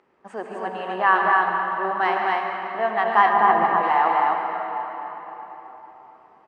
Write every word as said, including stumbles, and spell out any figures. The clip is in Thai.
หนังสือพิมพ์วันนี้หรือยังรู้ไหมเรื่องนั้นกลายเป็นข่าวใหญ่แล้ว